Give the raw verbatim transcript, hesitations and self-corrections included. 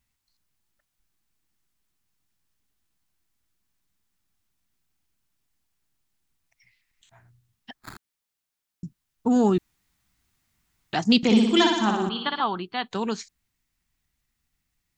Uy, es mi película favorita, favorita de todos los